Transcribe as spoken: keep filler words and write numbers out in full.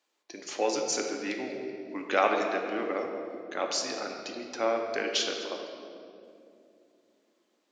Den Vorsitz der Bewegung Bulgarien der Bürger gab sie an Dimitar Deltschew ab.